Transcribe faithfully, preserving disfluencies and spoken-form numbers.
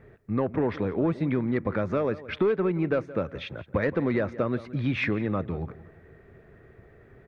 Но прошлой осенью мне показалось, что этого недостаточно, поэтому я останусь еще ненадолго.